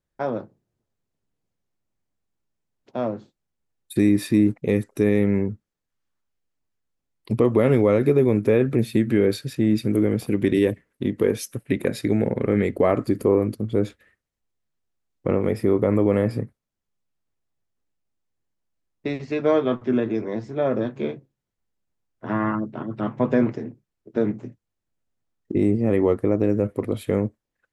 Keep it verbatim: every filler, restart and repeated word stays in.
A ver, a ver. Sí, sí, este, pues bueno, igual el que te conté al principio, ese sí siento que me serviría. Y pues te expliqué así como lo de mi cuarto y todo, entonces, bueno, me sigo quedando con ese. Sí, sí, no, la artillería, ese la verdad es que ah, está, está potente, potente. Y al igual que la teletransportación.